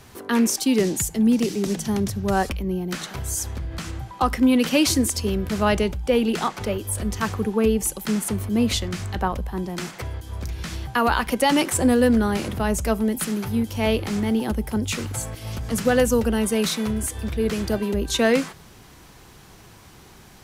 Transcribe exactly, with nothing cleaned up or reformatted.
and students immediately returned to work in the N H S. Our communications team provided daily updates and tackled waves of misinformation about the pandemic. Our academics and alumni advised governments in the U K and many other countries, as well as organisations including W H O,